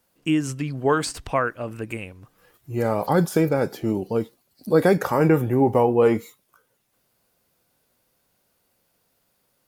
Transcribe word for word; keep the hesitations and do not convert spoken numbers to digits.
is the worst part of the game. Yeah, I'd say that too. Like, like I kind of knew about like